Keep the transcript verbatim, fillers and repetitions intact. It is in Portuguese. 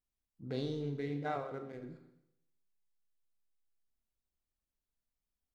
Bem, bem da hora mesmo.